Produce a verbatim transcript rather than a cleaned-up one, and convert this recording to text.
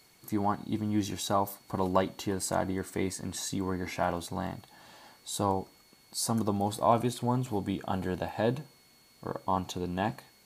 If you want, even use yourself, put a light to the side of your face and see where your shadows land. So some of the most obvious ones will be under the head or onto the neck,